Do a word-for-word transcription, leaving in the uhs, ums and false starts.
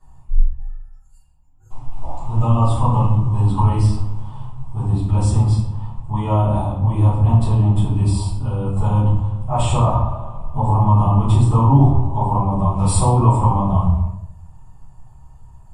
with Allah's fadl, with His grace, with His blessings, we are uh, we have entered into this uh, third ashra of Ramadan, which is the ruh of Ramadan, the soul of Ramadan.